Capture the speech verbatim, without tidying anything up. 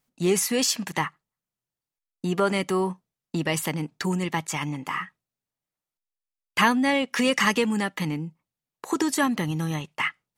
예수의 신부다. 이번에도 이발사는 돈을 받지 않는다. 다음 날 그의 가게 문 앞에는 포도주 한 병이 놓여 있다.